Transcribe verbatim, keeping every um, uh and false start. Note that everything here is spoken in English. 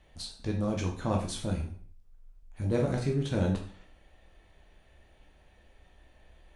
did Nigel carve his fame, and ever as he returned,